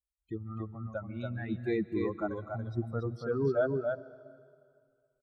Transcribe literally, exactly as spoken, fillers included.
que uno no contamina y que tú lo cargas como si fuera un celular.